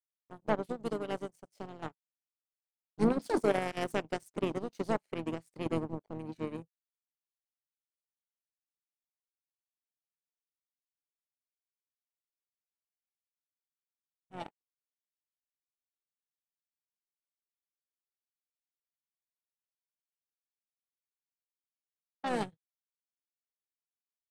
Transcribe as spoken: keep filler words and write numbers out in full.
mi ha dato subito quella sensazione là. E non so se è, se è gastrite, tu ci soffri di gastrite comunque, mi dicevi. Eh, eh,